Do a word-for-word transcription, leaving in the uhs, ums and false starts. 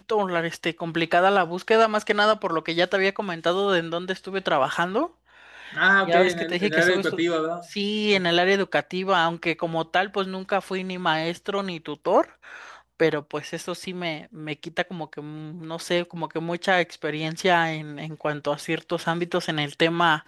tornar este, complicada la búsqueda, más que nada por lo que ya te había comentado de en dónde estuve trabajando. Ah, ok, Ya ves en que te el, dije en el que área solo estu- educativa, ¿verdad? sí, en el área educativa, aunque como tal, pues nunca fui ni maestro ni tutor, pero pues eso sí me, me quita como que, mm, no sé, como que mucha experiencia en, en cuanto a ciertos ámbitos en el tema